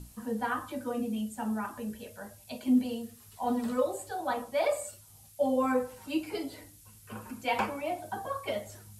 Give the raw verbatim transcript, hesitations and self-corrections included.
For that, you're going to need some wrapping paper. It can be unrolled still like this, or you could decorate a bucket